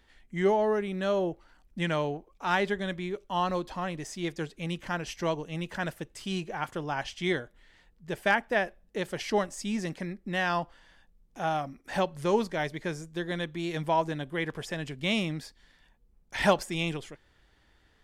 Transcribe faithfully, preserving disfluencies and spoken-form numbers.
You already know, you know, eyes are going to be on Ohtani to see if there's any kind of struggle, any kind of fatigue after last year. The fact that if a short season can now um, help those guys because they're going to be involved in a greater percentage of games helps the Angels. For